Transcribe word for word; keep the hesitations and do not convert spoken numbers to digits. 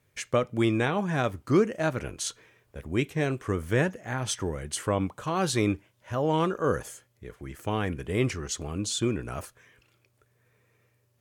But we now have good evidence that we can prevent asteroids from causing hell on Earth if we find the dangerous ones soon enough.